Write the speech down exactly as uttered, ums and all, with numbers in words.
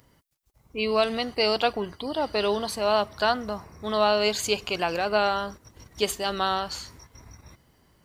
Igualmente otra cultura, pero uno se va adaptando. Uno va a ver si es que le agrada que sea más